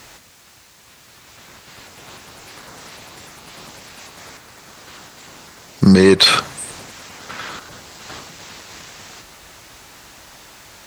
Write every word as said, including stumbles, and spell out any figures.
Met.